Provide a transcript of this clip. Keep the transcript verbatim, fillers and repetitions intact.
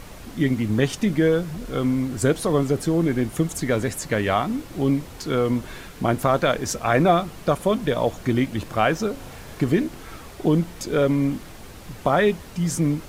irgendwie mächtige ähm, Selbstorganisation in den fünfziger, sechziger Jahren. Und ähm, mein Vater ist einer davon, der auch gelegentlich Preise gewinnt. Und ähm, bei diesen